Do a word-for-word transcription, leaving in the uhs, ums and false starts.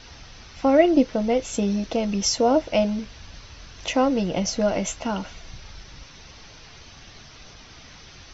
Foreign diplomats say he can be suave and charming as well as tough.